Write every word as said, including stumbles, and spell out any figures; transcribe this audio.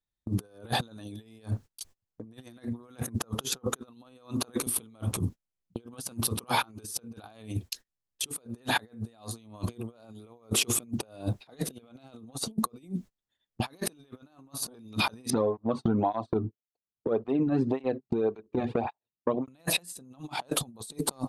رحلة نيلية. النيل هناك بيقول لك أنت بتشرب كده المَيّة وأنت راكب في المركب، غير مثلًا أنت تروح عند السد العالي، تشوف قد إيه الحاجات دي عظيمة، غير بقى اللي هو تشوف أنت الحاجات اللي بناها المصري القديم، الحاجات اللي بناها المصري الحديث أو المصري المعاصر، وقد إيه الناس ديّة بتكافح، رغم إن هي تحس إن هُم حياتهم بسيطة